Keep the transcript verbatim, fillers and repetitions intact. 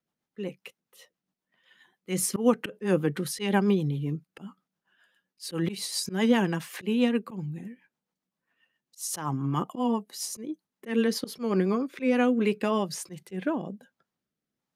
bläckt. Det är svårt att överdosera minigympa. Så lyssna gärna fler gånger. Samma avsnitt eller så småningom flera olika avsnitt i rad.